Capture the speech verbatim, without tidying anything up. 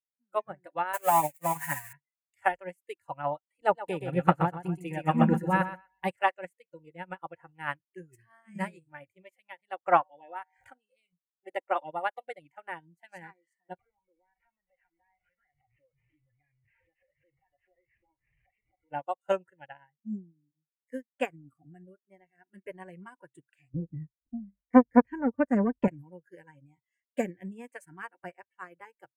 ก็เหมือนกับว่าลองลองหา characteristic ของเราที่เราเก่งและมีความสามารถจริงๆแล้วลองมาดูซิว่าไอ้ characteristic ตรงนี้เนี่ยมันเอาไปทำงานอื่นได้อีกไหมที่ไม่ใช่งานที่เรากรอบเอาไว้ว่าเท่านี้เองหรือแต่กรอบเอาไว้ว่าต้องเป็นอย่างนี้เท่านั้นใช่ไหมนะแล้วก็ลองดูว่าถ้ามันไปทำได้เราก็เพิ่มขึ้นมาได้คือแก่นของมนุษย์เนี่ยนะคะมันเป็นอะไรมากกว่าจุดแข็งอีกนะถ้าถ้าเราเข้าใจว่าแก่นของเราคืออะไรเนี่ยแก่นอันนี้จะสามารถเอาไปแอพพลายได้กับ